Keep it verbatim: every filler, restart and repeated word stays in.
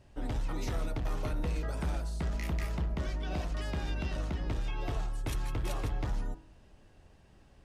I'm trying to buy my neighbor house.